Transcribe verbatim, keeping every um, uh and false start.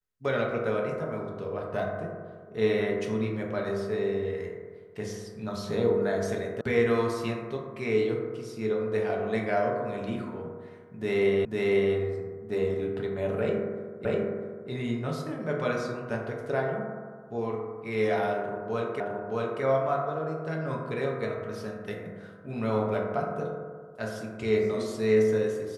Bueno, la protagonista me gustó bastante. Eh, Churi me parece que es, no sé, una excelente, pero siento que ellos quisieron dejar un legado con el hijo de, de- del primer rey, rey. Y no sé, me parece un tanto extraño porque al rumbo del que, al rumbo del que va Marvel ahorita no creo que nos presenten un nuevo Black Panther. Así que no Sí. sé esa decisión.